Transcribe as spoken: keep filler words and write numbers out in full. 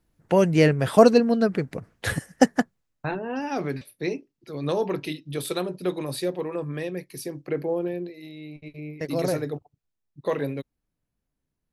Pon y el mejor del mundo en ping-pong. Ah, perfecto. No, porque yo solamente lo conocía por unos memes que siempre ponen y, De y que correr. sale como corriendo.